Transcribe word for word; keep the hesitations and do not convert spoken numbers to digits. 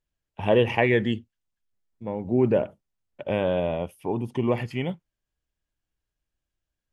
هل الحاجة دي موجودة آه في أوضة كل واحد فينا؟